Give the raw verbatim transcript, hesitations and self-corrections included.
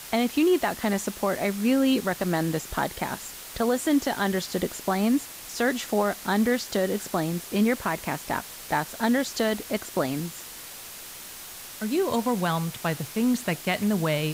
And if you need that kind of support, I really recommend this podcast. To listen to Understood Explains, search for Understood Explains in your podcast app. That's Understood Explains. Are you overwhelmed by the things that get in the way